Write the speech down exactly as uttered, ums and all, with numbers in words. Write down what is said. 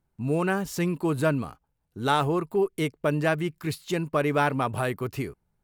मोना सिंहको जन्म लाहोरको एक पन्जाबी क्रिस्चियन परिवारमा भएको थियो।